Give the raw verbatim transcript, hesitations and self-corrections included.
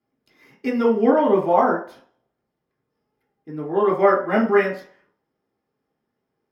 In the world of art, in the world of art, Rembrandt's